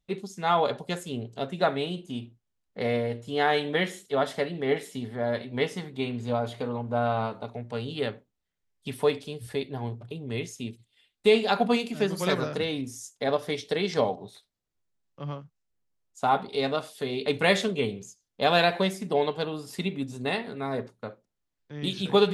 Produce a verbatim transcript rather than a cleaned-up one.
E por sinal, é porque assim, antigamente é, tinha a Immersive, eu acho que era Immersive, é, Immersive Games, eu acho que era o nome da, da companhia, que foi quem fez. Não, é Immersive. Tem, a companhia que É, fez não o vou César lembrar. três, ela fez três jogos, Aham. sabe? Ela fez. A Impression Games. Ela era conhecidona pelos City Builds, né? Na época. Sim, E, e sim. quando eu